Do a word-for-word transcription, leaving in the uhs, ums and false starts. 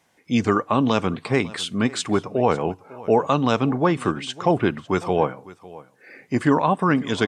either unleavened cakes mixed with oil or unleavened wafers coated with oil. If your offering is a